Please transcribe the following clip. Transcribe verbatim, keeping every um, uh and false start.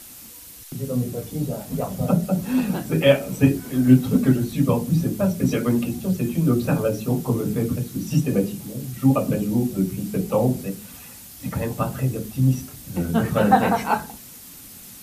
C'est le truc que je supporte plus, c'est pas spécialement une question, c'est une observation qu'on me fait presque systématiquement, jour après jour, depuis septembre. C'est quand même pas très optimiste, le, le